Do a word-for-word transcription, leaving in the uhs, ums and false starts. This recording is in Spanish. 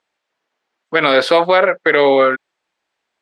Bueno, de software, pero